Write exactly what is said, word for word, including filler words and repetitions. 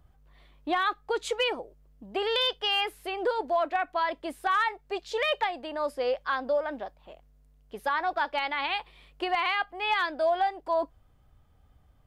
यहाँ कुछ भी हो, दिल्ली के सिंधु बॉर्डर पर किसान पिछले कई दिनों से आंदोलनरत है। किसानों का कहना है कि वह अपने आंदोलन को